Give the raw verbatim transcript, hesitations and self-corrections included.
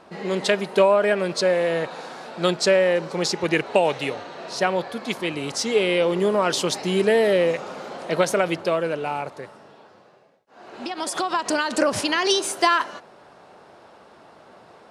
Non c'è vittoria, non c'è, non c'è, come si può dire, podio. Siamo tutti felici e ognuno ha il suo stile e questa è la vittoria dell'arte. Abbiamo scovato un altro finalista.